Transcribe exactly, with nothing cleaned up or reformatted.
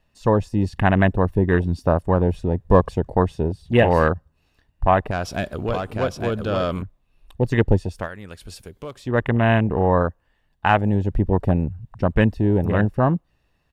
source these kind of mentor figures and stuff, whether it's like books or courses yes. or podcasts. I, what, podcasts. What would, I, um, what's a good place to start? Any like specific books you recommend or avenues where people can jump into and yeah. learn from?